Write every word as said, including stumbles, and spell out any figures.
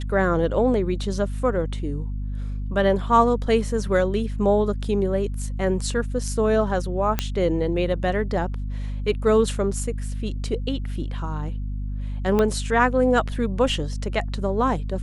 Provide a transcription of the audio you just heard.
soft ground it only reaches a foot or two, but in hollow places where leaf mold accumulates and surface soil has washed in and made a better depth, it grows from six feet to eight feet high, and when straggling up through bushes to get to the light, a